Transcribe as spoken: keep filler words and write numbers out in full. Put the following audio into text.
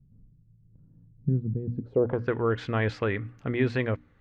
Here's the basic circuit that works nicely. I'm using a